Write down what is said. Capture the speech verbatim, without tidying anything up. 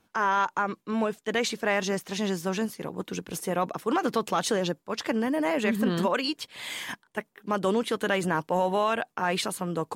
A, a môj vtedajší frajer, že je strašne, že zožen si robotu, že proste rob. A furt ma do toho tlačil, že počkaj, ne, ne, ne, že ja chcem mm-hmm. tvoriť. Tak ma donútil teda ísť na pohovor a išla som do